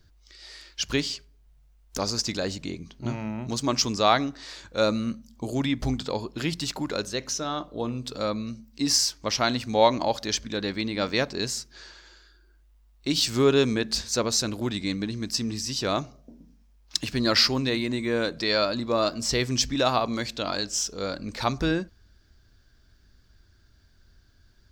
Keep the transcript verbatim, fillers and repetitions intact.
Sprich, das ist die gleiche Gegend, ne? Mhm. Muss man schon sagen. Ähm, Rudi punktet auch richtig gut als Sechser und ähm, ist wahrscheinlich morgen auch der Spieler, der weniger wert ist. Ich würde mit Sebastian Rudi gehen, bin ich mir ziemlich sicher. Ich bin ja schon derjenige, der lieber einen safen Spieler haben möchte als äh, einen Kampel.